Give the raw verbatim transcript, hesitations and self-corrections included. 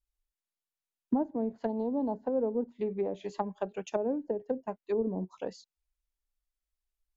მას მოიხსენიებენ ასევე როგორც ლიბიაში სამხედრო ჩარევის ერთ-ერთ აქტიურ მომხრეს.